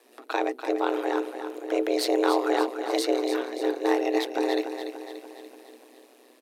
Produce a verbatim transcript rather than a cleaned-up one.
kaivettiin vanhoja B B C-nauhoja esiin ja näin edespäin.